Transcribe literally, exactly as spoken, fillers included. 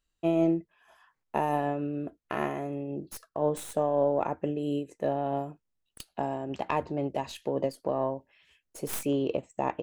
um, and also I believe the um, the admin dashboard as well, to see if that